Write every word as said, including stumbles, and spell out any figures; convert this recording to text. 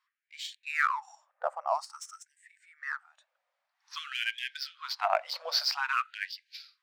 Ich gehe auch davon aus, dass das viel, viel mehr wird. So Leute, mein Besuch ist da. Ich muss jetzt leider abbrechen.